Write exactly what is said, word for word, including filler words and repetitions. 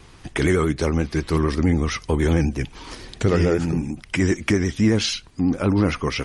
que leo habitualmente todos los domingos, obviamente, pero eh, que, que decías algunas cosas.